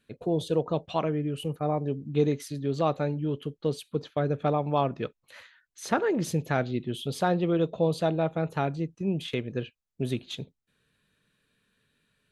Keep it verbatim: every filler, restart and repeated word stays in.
E, konsere o kadar para veriyorsun falan diyor. Gereksiz diyor. Zaten YouTube'da, Spotify'da falan var diyor. Sen hangisini tercih ediyorsun? Sence böyle konserler falan tercih ettiğin bir şey midir müzik için?